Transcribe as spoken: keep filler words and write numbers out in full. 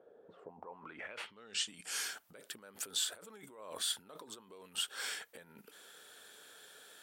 from Bromley, Have Mercy. Back to Memphis, Heavenly Grass, Knuckles and Bones, and